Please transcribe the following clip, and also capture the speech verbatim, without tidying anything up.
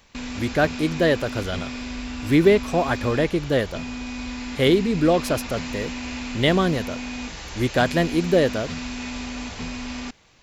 विकाक एकदां येता खजाना. विवेक हो आठवड्याक एकदां येता. हेयीबी ब्लॉग्स आसतात ते, नेमान येतात. विकांतल्यान एकदां येतात.